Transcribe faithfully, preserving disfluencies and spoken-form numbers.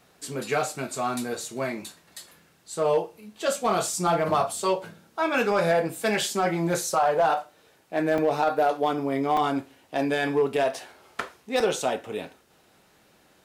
Some adjustments on this wing. So you just want to snug them up. So I'm going to go ahead and finish snugging this side up, and then we'll have that one wing on, and then we'll get the other side put in.